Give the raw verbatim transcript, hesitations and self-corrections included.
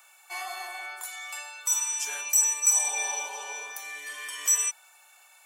You gently call me.